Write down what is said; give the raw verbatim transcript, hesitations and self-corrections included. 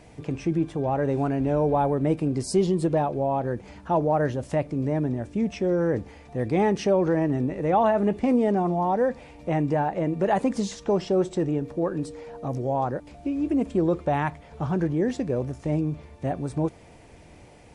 Contribute to water. They want to know why we're making decisions about water and how water is affecting them in their future and their grandchildren, and they all have an opinion on water. And uh, and but I think this just goes shows to the importance of water. Even if you look back a hundred years ago, the thing that was most